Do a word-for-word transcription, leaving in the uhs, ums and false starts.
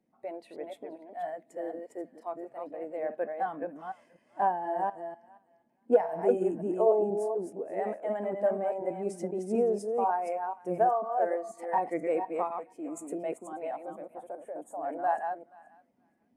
been to Richmond uh, to, to talk with anybody there, but um, uh, yeah, the, the old eminent domain that used to be used by developers to aggregate properties to make money off of infrastructure and so on, that